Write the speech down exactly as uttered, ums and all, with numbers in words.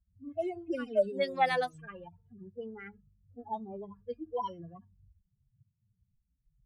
มันก็ยังดีเลยหนึ่งเวลาเราใส่อ่ะจริงๆนะมันออกมาวันเป็นทุกวันเลยวะ